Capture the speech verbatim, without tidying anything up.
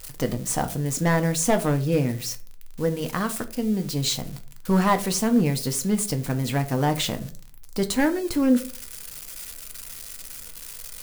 conducted himself in this manner several years, when the African magician, who had for some years dismissed him from his recollection, determined to inform